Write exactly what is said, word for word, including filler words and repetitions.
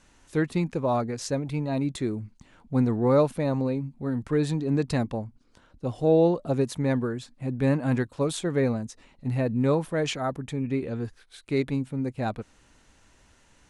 thirteenth of August, seventeen ninety-two, when the royal family were imprisoned in the temple, the whole of its members had been under close surveillance and had no fresh opportunity of escaping from the capital.